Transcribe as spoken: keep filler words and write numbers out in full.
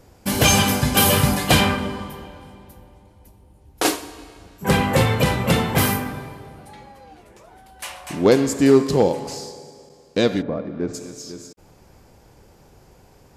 When Steel talks, everybody listens.